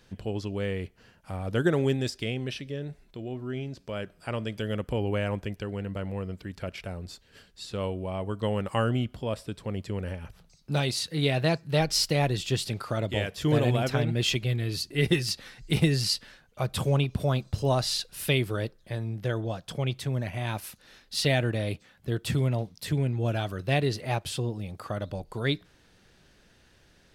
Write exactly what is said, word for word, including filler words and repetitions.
pulls away. Uh, they're going to win this game, Michigan, the Wolverines, but I don't think they're going to pull away. I don't think they're winning by more than three touchdowns. So uh, we're going Army plus the twenty-two and a half. Nice. Yeah, that that stat is just incredible. Yeah, two and eleven. Anytime Michigan is is is a twenty point plus favorite, and they're what, twenty-two and a half Saturday. They're two and two and whatever. That is absolutely incredible. Great.